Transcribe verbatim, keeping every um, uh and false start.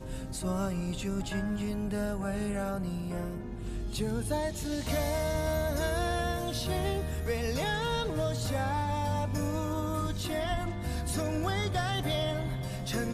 所以就紧紧地围绕你啊。就在此刻，恒星月亮落下不见，从未改变，沉